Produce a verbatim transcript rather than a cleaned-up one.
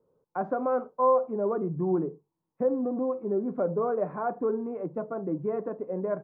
asaman o ina waɗi duule, henndu ndu ina wifa doole haa tolni e capanɗe jeetate e nder